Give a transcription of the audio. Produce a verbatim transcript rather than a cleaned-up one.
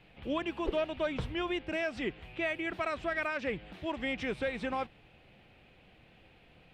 O único dono dois mil e treze quer ir para a sua garagem por vinte e seis mil e novecentos.